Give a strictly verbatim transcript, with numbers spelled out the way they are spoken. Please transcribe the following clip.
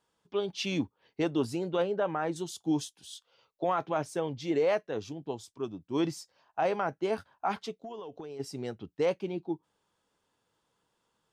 plantio, reduzindo ainda mais os custos. Com a atuação direta junto aos produtores, a Emater articula o conhecimento técnico